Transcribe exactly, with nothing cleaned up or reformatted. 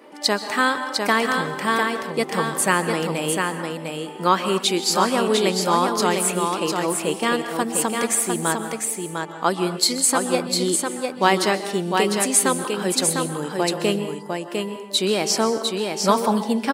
着他，偕同他，一同讚美你。我棄絕所有會令我在此祈禱期間分心的事物。我願專心一意，懷着虔敬之心去誦念玫瑰經。主耶穌，我奉獻給